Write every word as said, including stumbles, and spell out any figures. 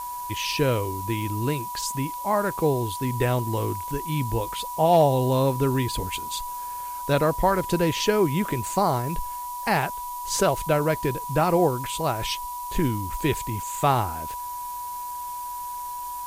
show, the links, the articles, the downloads, the ebooks, all of the resources that are part of today's show you can find at selfdirected.org slash 255.